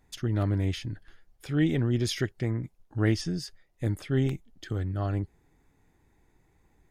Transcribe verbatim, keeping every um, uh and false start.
renomination, three in redistricting races, and three to a non